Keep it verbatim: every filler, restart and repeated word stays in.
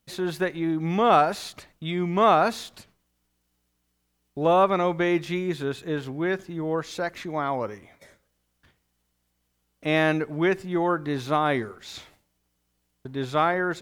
says that you must, you must love and obey Jesus is with your sexuality and with your desires. The desires